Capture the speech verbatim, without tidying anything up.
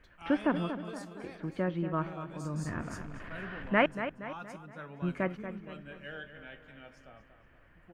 Čo sa v hospodárskej súťaži vlastne odohráva? Naj... Naj... Naj...